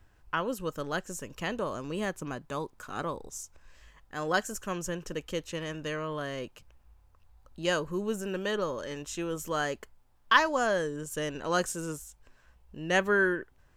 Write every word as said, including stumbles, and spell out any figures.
I was with Alexis and Kendall, and we had some adult cuddles. And Alexis comes into the kitchen, and they were like, yo, who was in the middle? And she was like, I was. And Alexis has never